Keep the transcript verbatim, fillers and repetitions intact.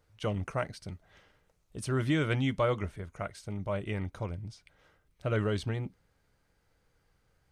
John Craxton. It's a review of a new biography of Craxton by Ian Collins. Hello, Rosemary.